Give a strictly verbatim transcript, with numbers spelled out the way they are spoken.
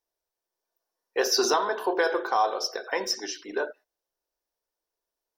Er ist zusammen mit Roberto Carlos der einzige Spieler,